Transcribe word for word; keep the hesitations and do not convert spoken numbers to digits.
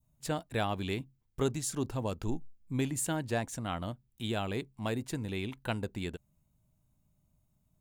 ച്ച രാവിലെ പ്രതിശ്രുതവധു മെലിസ ജാക്സണാണ് ഇയാളെ മരിച്ച നിലയിൽ കണ്ടെത്തിയത്.